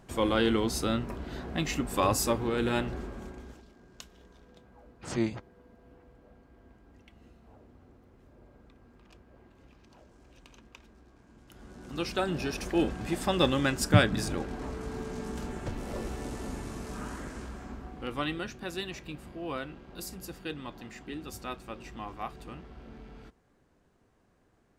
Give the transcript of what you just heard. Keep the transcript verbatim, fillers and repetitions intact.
verleihen lassen. Ein Schluck Wasser holen. Sie. Und da stellen ich echt froh. Wie fand er No Man's Sky bislo? Weil wenn ich mich persönlich ging frohen, ich bin zufrieden mit dem Spiel, das das, was ich mal erwartet habe.